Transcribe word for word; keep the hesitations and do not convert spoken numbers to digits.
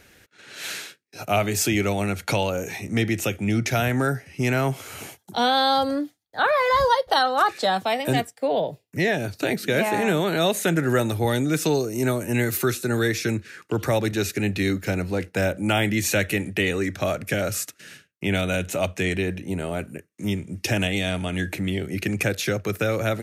Obviously, you don't want to call it. Maybe it's like new timer, you know? Um. All right, I like that a lot, Jeff. I think and, that's cool. Yeah, thanks, guys. Yeah. You know, I'll send it around the horn. This will, you know, in our first iteration, we're probably just going to do kind of like that ninety second daily podcast. You know, that's updated. You know, at ten a.m. on your commute, you can catch up without having